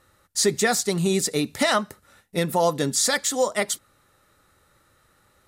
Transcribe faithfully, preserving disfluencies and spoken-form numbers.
suggesting he's a pimp involved in sexual exploitation